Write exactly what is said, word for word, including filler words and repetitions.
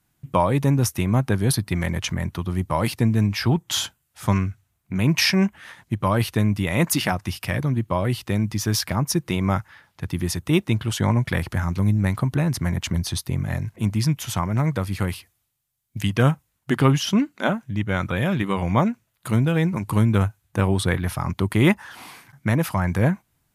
Wie baue ich denn das Thema Diversity Management oder wie baue ich denn den Schutz von Menschen, wie baue ich denn die Einzigartigkeit und wie baue ich denn dieses ganze Thema der Diversität, Inklusion und Gleichbehandlung in mein Compliance-Management-System ein. In diesem Zusammenhang darf ich euch wieder begrüßen, ja, liebe Andrea, lieber Roman, Gründerin und Gründer der Rosa Elefant O G. Meine Freunde,